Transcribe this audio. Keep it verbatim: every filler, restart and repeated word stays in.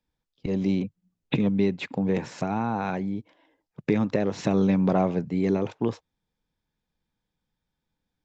que ele tinha medo de conversar. Aí eu perguntei a ela se ela lembrava dele. Ela falou